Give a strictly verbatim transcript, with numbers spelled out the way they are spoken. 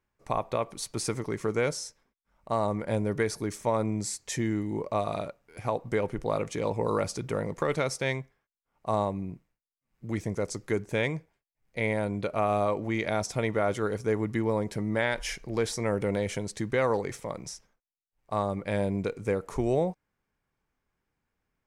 popped up specifically for this. Um, and they're basically funds to uh, help bail people out of jail who are arrested during the protesting. Um, we think that's a good thing. And uh, we asked Honey Badger if they would be willing to match listener donations to bail relief funds. Um, and they're cool.